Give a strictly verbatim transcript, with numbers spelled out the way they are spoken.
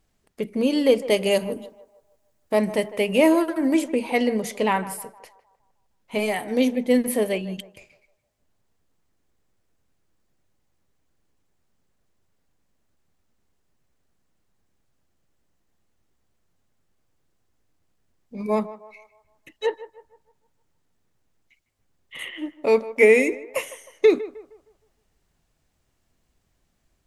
بتميل للتجاهل. فانت التجاهل مش بيحل المشكلة عند الست، هي مش بتنسى زيك. ما- اوكي.